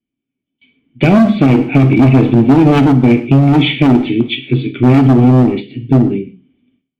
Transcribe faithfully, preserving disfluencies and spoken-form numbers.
Downside Abbey has been designated by English Heritage as a Grade one listed building.